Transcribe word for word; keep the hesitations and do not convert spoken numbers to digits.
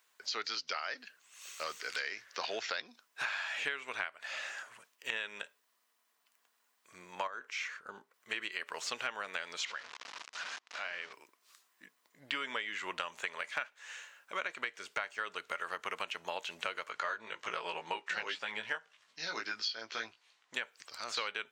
So it just died? Oh, they? The whole thing? Here's what happened. In March, or maybe April, sometime around there in the spring, I, doing my usual dumb thing, like, huh, I bet I could make this backyard look better if I put a bunch of mulch and dug up a garden and put a little moat trench we, thing in here. Yeah, we did the same thing. Yeah, so I did.